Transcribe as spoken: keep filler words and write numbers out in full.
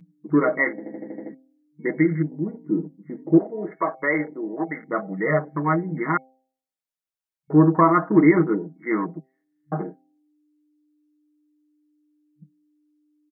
é, depende muito de como os papéis do homem e da mulher são alinhados de acordo com a natureza de ambos.